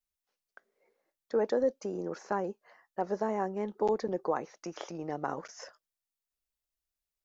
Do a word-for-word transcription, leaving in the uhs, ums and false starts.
Dywedodd y dyn wrtha i na fyddai angen bod yn y gwaith dydd Llun a Mawrth.